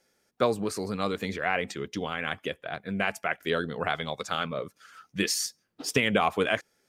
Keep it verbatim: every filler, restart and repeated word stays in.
bells, whistles, and other things you're adding to it. Do I not get that? And that's back to the argument we're having all the time of this standoff with X